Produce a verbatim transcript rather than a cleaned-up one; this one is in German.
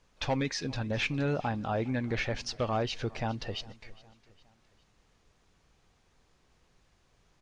Tomix International einen eigenen Geschäftsbereich für Kerntechnik.